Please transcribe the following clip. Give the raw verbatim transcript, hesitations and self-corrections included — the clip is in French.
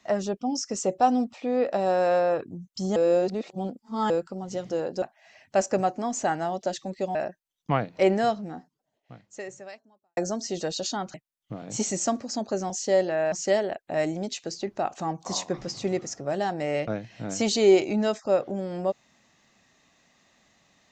Heu, je pense que c'est pas non plus, heu, bien, heu, heu, comment dire? De de parce que maintenant c'est un avantage concurrent, heu, Ouais, énorme. ouais, C'est c'est vrai que moi, par exemple, si je dois chercher un travail, ouais. si c'est cent pour cent présentiel, heu, présentiel, heu, limite je postule pas. Enfin, peut-être je peux Oh, postuler parce que voilà, mais ouais, ouais. si j'ai une offre où on m'offre